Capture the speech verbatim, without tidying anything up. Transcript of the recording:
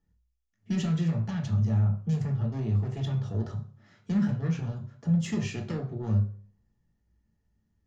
遇上这种大厂家，蜜蜂团队也会非常头疼，因为很多时候他们确实斗不过